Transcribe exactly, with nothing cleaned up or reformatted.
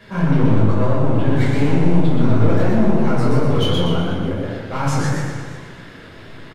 انجام کار ممکنه خیلی متنوع و خیلی متضاد باشه با هم دیگه. بحث